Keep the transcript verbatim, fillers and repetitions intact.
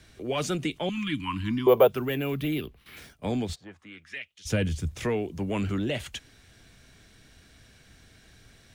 wasn't the only one who knew about the Renault deal. Almost as if the exec decided to throw the one who left